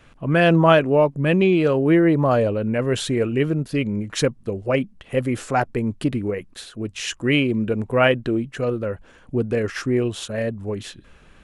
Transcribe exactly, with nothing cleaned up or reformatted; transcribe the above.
A man might walk many a weary mile and never see a living thing except the white, heavy flapping kittiwakes, which screamed and cried to each other with their shrill, sad voices.